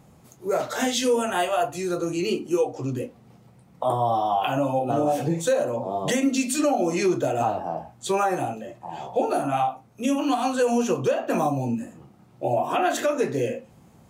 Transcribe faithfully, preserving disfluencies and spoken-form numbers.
うわ返しようがないわって言った時によう来るで。ああのもうそうやろ、現実論を言うたら備えなんねん。ほんならな日本の安全保障どうやって守んねん。話しかけて